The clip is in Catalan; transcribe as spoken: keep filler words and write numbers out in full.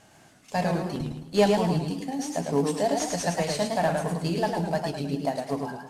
Per últim, hi ha polítiques de clústers que serveixen per enfortir la competitivitat global.